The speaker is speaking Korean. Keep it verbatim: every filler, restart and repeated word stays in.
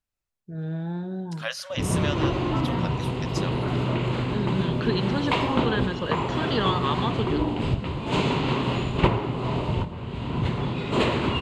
갈 어. 수만 있으면은 그쪽 가는 게 좋겠죠. 음, 그 인턴십 프로그램에서 애플이랑 아마존이랑